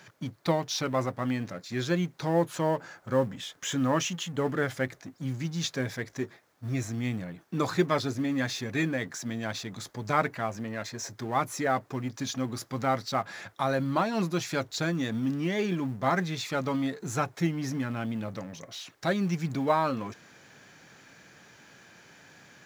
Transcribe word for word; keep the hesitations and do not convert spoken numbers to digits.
I to trzeba zapamiętać. Jeżeli to, co robisz, przynosi ci dobre efekty i widzisz te efekty, nie zmieniaj. No chyba że zmienia się rynek, zmienia się gospodarka, zmienia się sytuacja polityczno-gospodarcza, ale mając doświadczenie, mniej lub bardziej świadomie za tymi zmianami nadążasz. Ta indywidualność